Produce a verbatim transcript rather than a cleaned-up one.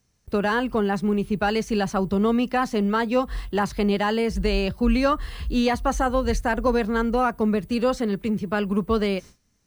Con las municipales y las autonómicas en mayo, las generales de julio, y has pasado de estar gobernando a convertiros en el principal grupo de